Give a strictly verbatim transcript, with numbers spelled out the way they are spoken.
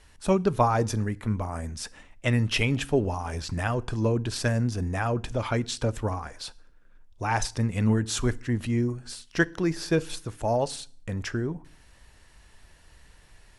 So it divides and recombines, and in changeful wise now to low descends, and now to the heights doth rise. Last in inward swift review, strictly sifts the false and true.